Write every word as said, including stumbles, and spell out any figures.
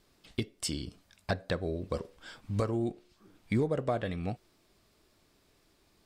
itti adda ba'uu baru. Baruu yoo barbaadan immoo